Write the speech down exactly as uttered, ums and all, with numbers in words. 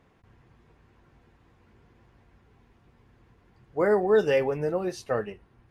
Where were they when the noise started?